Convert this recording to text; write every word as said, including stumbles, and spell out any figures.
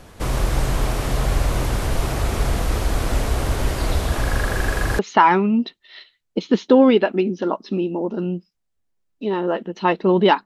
The sound, it's the story that means a lot to me more than, you know, like the title or the act.